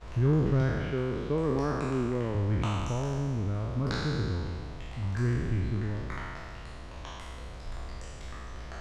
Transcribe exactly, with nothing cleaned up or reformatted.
Your fact shows so remarkably well we can follow them without much difficulty. Great piece of work.